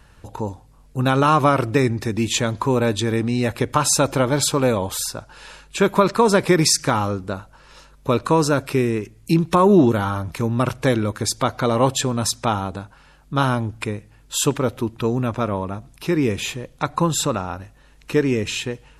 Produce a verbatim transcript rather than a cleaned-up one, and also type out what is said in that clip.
Una lava ardente, dice ancora Geremia, che passa attraverso le ossa, cioè qualcosa che riscalda, qualcosa che impaura, anche un martello che spacca la roccia o una spada, ma anche, soprattutto, una parola che riesce a consolare, che riesce